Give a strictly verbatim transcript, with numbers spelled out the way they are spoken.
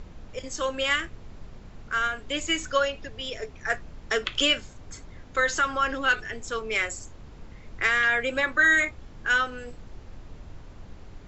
insomnia, um, this is going to be a, a, a gift for someone who have insomnias. Uh, remember, um,